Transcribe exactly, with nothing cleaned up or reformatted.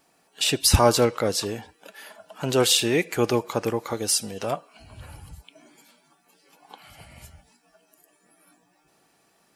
십사 절까지 한 절씩 교독하도록 하겠습니다.